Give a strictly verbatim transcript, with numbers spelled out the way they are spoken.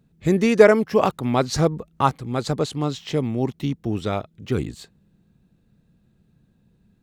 ہیٚنٛدۍ دھرم چھُ اَکھ مذہب اَتھ مذہبس منٛز چھےٚ مورتی پوٗزا جٲیِز۔